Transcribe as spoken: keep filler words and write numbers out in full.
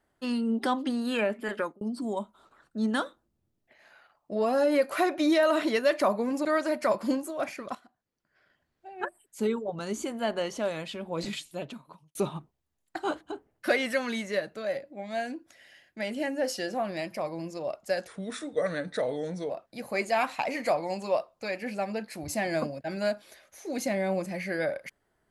嗯，刚毕业，在找工作。你呢？我也快毕业了，也在找工作，都是在找工作，是吧？所以我们现在的校园生活就是在找工作。可以这么理解。对，我们每天在学校里面找工作，在图书馆里面找工作，一回家还是找工作。对，这是咱们的主线任务，咱们的副线任务才是。